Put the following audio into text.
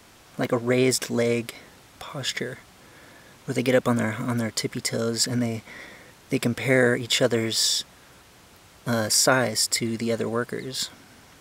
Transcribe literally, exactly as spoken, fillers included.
like a raised leg posture, where they get up on their on their tippy toes and they they compare each other's uh, size to the other workers.